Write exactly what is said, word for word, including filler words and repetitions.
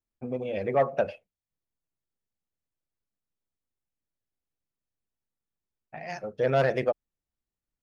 नहीं है, helicopter. Aeroplane और हेलीकॉप्टर।